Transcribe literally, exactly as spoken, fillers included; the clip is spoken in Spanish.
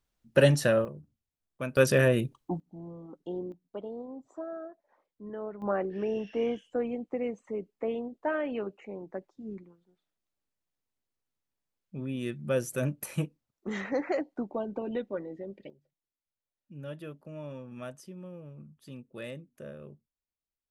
Prensa, ¿cuánto haces ahí? Mm, En prensa, normalmente estoy entre setenta y ochenta kilos. Uy, es bastante. ¿Tú cuánto le pones en prensa? No, yo como máximo cincuenta o